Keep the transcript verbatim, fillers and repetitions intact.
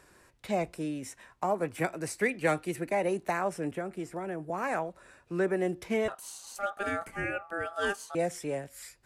techies, all the jun- the street junkies. We got eight thousand junkies running wild, living in tents. Yes, yes.